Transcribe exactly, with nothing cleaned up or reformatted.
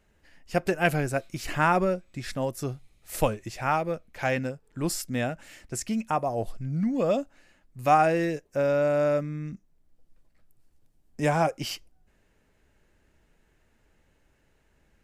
Ich habe denen einfach gesagt, ich habe die Schnauze voll. Ich habe keine Lust mehr. Das ging aber auch nur, weil, ähm, ja, ich